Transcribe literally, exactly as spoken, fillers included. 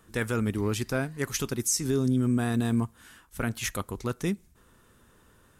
To je velmi důležité, jakožto tady civilním jménem Františka Kotlety.